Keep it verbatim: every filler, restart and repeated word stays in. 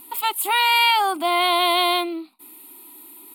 for thrill then.